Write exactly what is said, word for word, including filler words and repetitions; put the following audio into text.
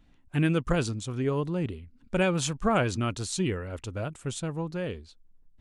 and in the presence of the old lady, but I was surprised not to see her after that for several days.